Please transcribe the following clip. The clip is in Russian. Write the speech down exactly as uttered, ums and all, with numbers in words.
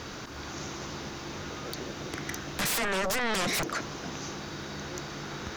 афина иди нафиг